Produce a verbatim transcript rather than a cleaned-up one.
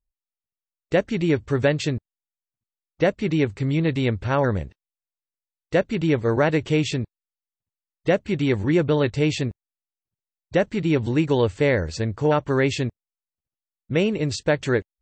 Deputy of Prevention, Deputy of Community Empowerment, Deputy of Eradication, Deputy of Rehabilitation, Deputy of Legal Affairs and Cooperation, Main Inspectorate,